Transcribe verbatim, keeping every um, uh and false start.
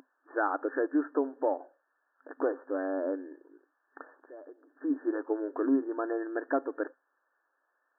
Esatto, cioè giusto un po'. E questo è, cioè, è difficile comunque, lui rimane nel mercato per